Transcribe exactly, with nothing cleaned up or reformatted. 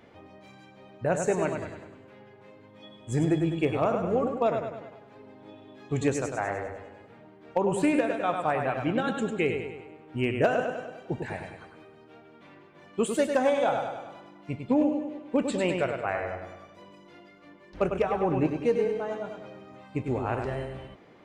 डर से मत डर, जिंदगी के हर मोड़ पर तुझे सताएगा और उसी डर का फायदा बिना चुके ये डर उठाएगा। तुझसे कहेगा कि तू कुछ नहीं कर पाएगा, पर क्या वो लिख के दे पाएगा कि तू हार जाएगा?